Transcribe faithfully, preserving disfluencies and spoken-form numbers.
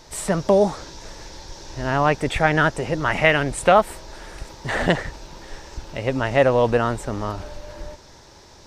simple, and I like to try not to hit my head on stuff. I hit my head a little bit on some uh,